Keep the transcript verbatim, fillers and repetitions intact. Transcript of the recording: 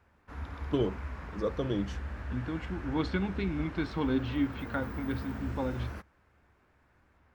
Tô, exatamente. Então, tipo, você não tem muito esse rolê de ficar conversando com um colega de